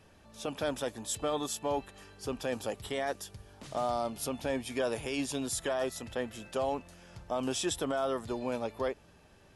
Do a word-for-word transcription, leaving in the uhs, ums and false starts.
Sometimes I can smell the smoke, sometimes I can't. Um, sometimes you got a haze in the sky, sometimes you don't. Um, it's just a matter of the wind. Like right